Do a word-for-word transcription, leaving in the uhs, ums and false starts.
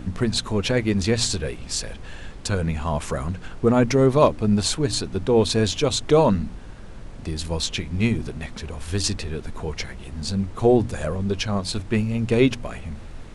Prince Korchagin's yesterday, he said, turning half round, when I drove up and the Swiss at the door says, just gone. The Izvozchik knew that Nekhludoff visited at the Korchagins and called there on the chance of being engaged by him.